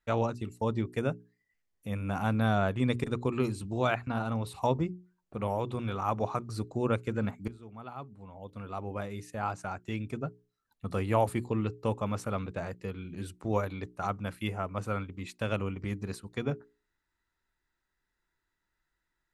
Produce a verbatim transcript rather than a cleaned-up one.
فيها وقتي الفاضي وكده، ان انا لينا كده كل اسبوع احنا انا واصحابي بنقعدوا نلعبوا حجز كورة كده، نحجزوا ملعب ونقعدوا نلعبوا بقى ايه ساعة ساعتين كده، نضيعوا فيه كل الطاقة مثلا بتاعت الأسبوع اللي تعبنا فيها، مثلا اللي بيشتغل واللي بيدرس وكده.